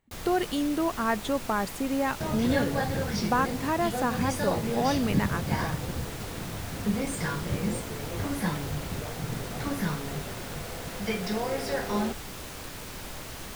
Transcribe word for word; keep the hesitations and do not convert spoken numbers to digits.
ᱩᱛᱛᱚᱨ ᱤᱱᱫᱳᱼᱟᱨᱡᱚ ᱯᱟᱹᱨᱥᱤ ᱨᱮᱭᱟᱜ ᱦᱩᱱᱟᱹᱨ ᱵᱟᱜᱫᱷᱟᱨᱟ ᱥᱟᱦᱟᱨ ᱫᱚ ᱚᱞ ᱢᱮᱱᱟᱜ ᱟᱠᱟᱫᱟ ᱾